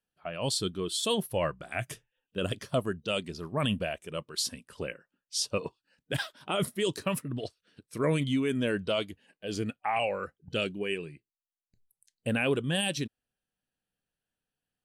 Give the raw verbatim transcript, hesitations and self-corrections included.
I also go so far back that I covered Doug as a running back at Upper Saint Clair. So I feel comfortable throwing you in there, Doug, as an our Doug Whaley. And I would imagine